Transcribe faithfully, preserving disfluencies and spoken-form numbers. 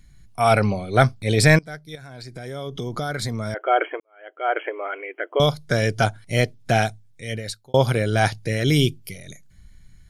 armoilla. Eli sen takiahan sitä joutuu karsimaan ja karsimaan ja karsimaan niitä kohteita, että edes kohde lähtee liikkeelle.